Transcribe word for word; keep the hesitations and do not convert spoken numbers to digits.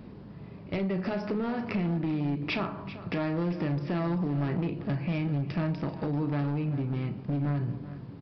And the customer can be truck drivers themselves who might need a hand in times of overwhelming demand.